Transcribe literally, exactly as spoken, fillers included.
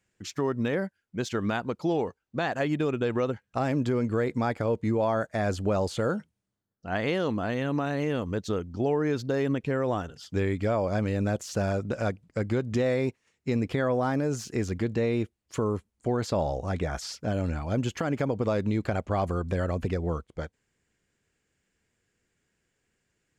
extraordinaire, Mister Matt McClure. Matt, how you doing today, brother? I'm doing great, Mike. I hope you are as well, sir. I am, I am, I am. It's a glorious day in the Carolinas. There you go. I mean, that's uh, a, a good day in the Carolinas is a good day for, for us all, I guess. I don't know. I'm just trying to come up with a new kind of proverb there. I don't think it worked, but